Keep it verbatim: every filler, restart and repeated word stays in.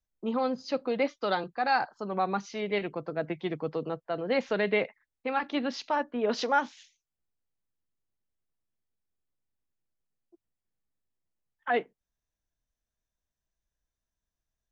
日本食レストランからそのまま仕入れることができることになったので、それで手巻き寿司パーティーをします。はい。